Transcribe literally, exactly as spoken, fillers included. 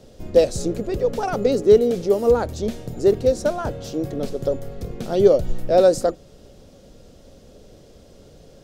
Tercinho que pediu parabéns dele em idioma latim, dizer que esse é latim que nós cantamos. Aí, ó, ela está